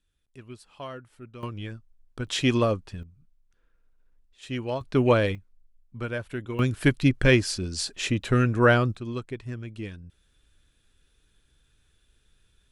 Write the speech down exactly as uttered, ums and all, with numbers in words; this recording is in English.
It was hard for Doña, but she loved him. She walked away, but after going fifty paces, she turned round to look at him again.